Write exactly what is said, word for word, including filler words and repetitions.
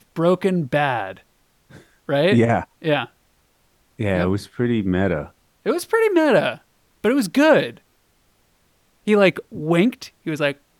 broken bad, right? Yeah. Yeah. Yeah, yep. It was pretty meta. It was pretty meta, but it was good. He like winked. He was like,